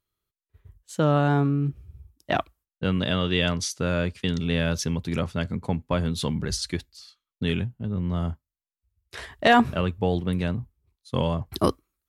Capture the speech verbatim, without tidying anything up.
Så, um, ja. Den, en av de eneste kvinnelige cinematografene jeg kan komme på er hun som ble skutt nylig, i den uh, ja. Alec Baldwin-greiene. Så... Og